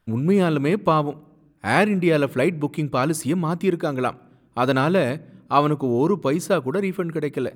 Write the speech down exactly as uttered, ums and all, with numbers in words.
உண்மையாலுமே பாவம்! ஏர் இந்தியால ஃப்ளைட் புக்கிங் பாலிசிய மாத்திருக்காங்களாம், அதனால அவனுக்கு ஒரு பைசா கூட ரீஃபண்ட் கிடைக்கல.